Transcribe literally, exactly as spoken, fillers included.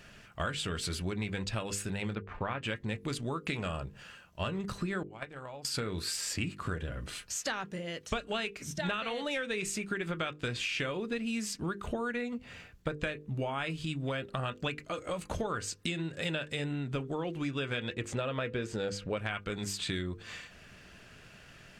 Our sources wouldn't even tell us the name of the project Nick was working on. Unclear why they're all so secretive. Stop it. But, like, Stop not it. only are they secretive about the show that he's recording, but that why he went on, like, of course, in in a, in the world we live in, it's none of my business what happens to